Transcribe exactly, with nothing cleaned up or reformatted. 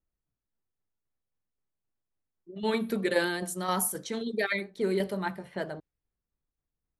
Muito grandes. Nossa, tinha um lugar que eu ia tomar café da manhã.